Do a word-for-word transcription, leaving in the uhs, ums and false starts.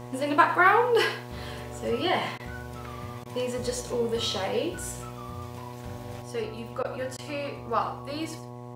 in the background. So yeah, these are just all the shades. So you've got your two, well, these